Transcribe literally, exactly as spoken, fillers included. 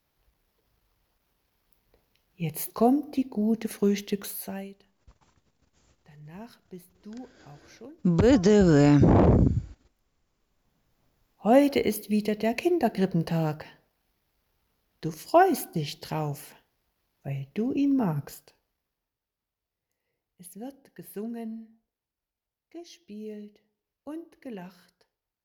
Jetzt kommt die gute Frühstückszeit. Danach bist du auch schon Б Д В. Heute ist wieder der Kinderkrippentag. Du freust dich drauf, weil du ihn magst. Es wird gesungen, gespielt und gelacht.